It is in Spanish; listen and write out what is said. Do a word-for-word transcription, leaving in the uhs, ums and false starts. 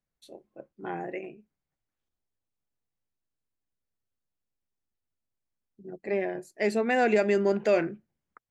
Super madre, no creas. Eso me dolió a mí un montón.